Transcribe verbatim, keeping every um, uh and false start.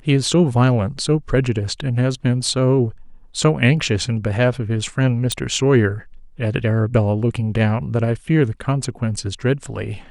He is so violent, so prejudiced, and has been so, so anxious in behalf of his friend Mister Sawyer," added Arabella, looking down, "that I fear the consequences dreadfully."